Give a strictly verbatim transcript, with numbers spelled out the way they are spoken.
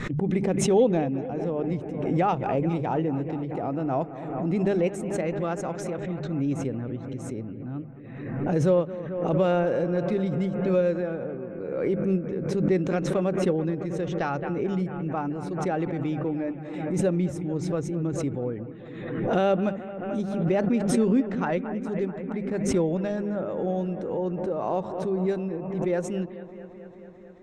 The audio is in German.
Publikationen, also nicht, ja, eigentlich alle, natürlich die anderen auch. Und in der letzten Zeit war es auch sehr viel Tunesien, habe ich gesehen. Ne? Also, aber natürlich nicht nur äh, eben zu den Transformationen dieser Staaten, Elitenwandel, soziale Bewegungen, Islamismus, was immer sie wollen. Ähm, ich werde mich zurückhalten zu den Publikationen und, und auch zu ihren diversen